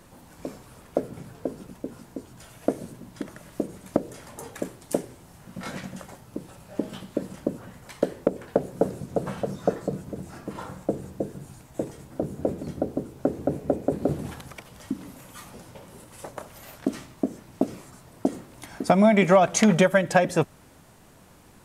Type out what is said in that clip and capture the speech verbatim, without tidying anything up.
So I'm going to draw two different types of